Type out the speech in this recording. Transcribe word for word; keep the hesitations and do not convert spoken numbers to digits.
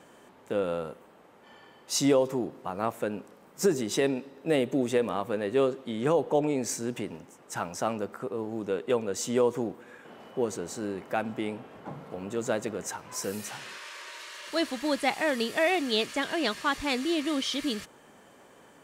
的 C O 二 把它分，自己先内部先把它分类，就以后供应食品厂商的客户的用的 C O 二 或者是干冰，我们就在这个厂生产。卫福部在二零二二年将二氧化碳列入食品